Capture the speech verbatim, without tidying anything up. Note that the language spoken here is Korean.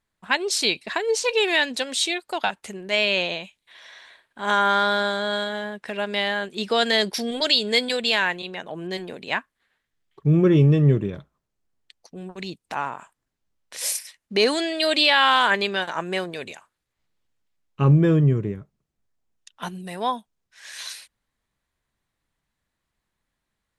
한식. 한식이면 좀 쉬울 것 같은데. 아, 그러면 이거는 국물이 있는 요리야 아니면 없는 요리야? 국물이 있는 요리야. 국물이 있다. 매운 요리야 아니면 안 매운 요리야? 안 매운 요리야. 안 매워?